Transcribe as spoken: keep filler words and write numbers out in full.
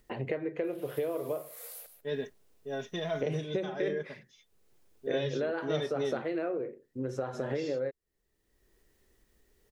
احنا كنا بنتكلم في خيار بقى. ايه ده يا يا ابن اللعيبه؟ لا ماشي، لا، احنا اتنين اتنين. مصحصحين قوي، مصحصحين يا ماشي. باشا.